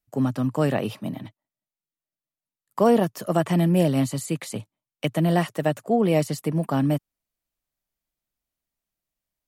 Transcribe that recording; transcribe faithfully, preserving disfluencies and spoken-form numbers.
kumaton koiraihminen. Koirat ovat hänen mieleensä siksi, että ne lähtevät kuuliaisesti mukaan met-